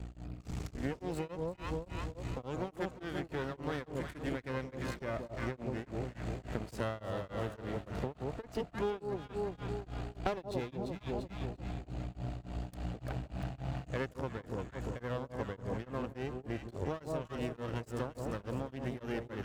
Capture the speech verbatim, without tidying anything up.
onze ans, on rencontre avec normalement il y a quelque chose du macadam jusqu'à Yaoundé, comme ça, on les améliore pas trop. Petite pause à la Jane. Elle est trop belle, elle est vraiment trop belle. On vient d'enlever les trois ogives restantes, on a vraiment envie de les garder et pas les